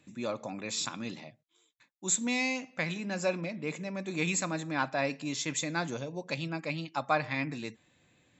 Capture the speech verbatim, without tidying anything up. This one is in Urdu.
پی اور کانگریس شامل ہے. اس میں پہلی نظر میں دیکھنے میں تو یہی سمجھ میں آتا ہے کہ شیو سینا جو ہے وہ کہیں نہ کہیں اپر ہینڈ لیتی